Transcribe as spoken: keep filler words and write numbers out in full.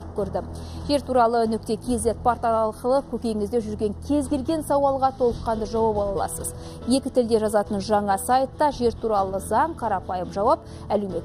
көрді. Жер туралы нүкте кз порталы арқылы көкейіңізде жүрген кез келген сауалға толыққанды жауап ала аласыз. Екі тілде жазатын жаңа сайтта жер туралы заң, қарапайым жауап, әлеуметтік